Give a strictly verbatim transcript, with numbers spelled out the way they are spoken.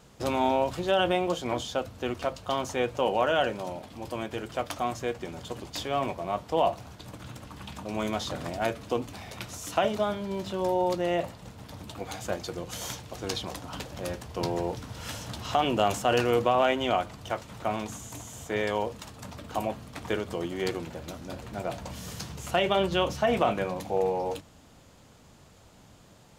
その藤原弁護士のおっしゃってる客観性と我々の求めてる客観性っていうのはちょっと違うのかなとは思いましたね。えっと裁判上でごめんなさい、ちょっと忘れてしまった。えっと判断される場合には客観性を保ってると言えるみたいな、な、なんか裁判上裁判でのこう